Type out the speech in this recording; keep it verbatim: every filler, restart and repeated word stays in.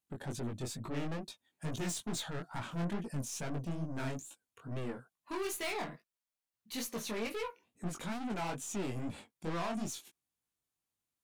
because of a disagreement, and this was her one hundred seventy-ninth premiere. Who was there? Just the three of you? It was kind of an odd scene. There were all these